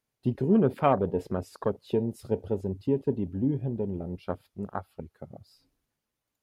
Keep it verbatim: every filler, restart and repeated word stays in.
Die grüne Farbe des Maskottchens repräsentierte die blühenden Landschaften Afrikas.